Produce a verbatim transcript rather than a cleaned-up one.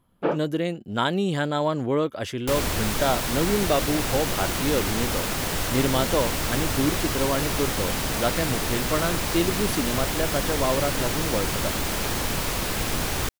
नदरेन नानी ह्या नांवान वळख आशिल्लो घण्टा नवीन बाबू हो भारतीय अभिनेतो, निर्मातो आनी दूरचित्रवाणी कर्तो, जाका मुखेलपणान तेलुगू सिनेमांतल्या ताच्या वावराक लागून वळखतात.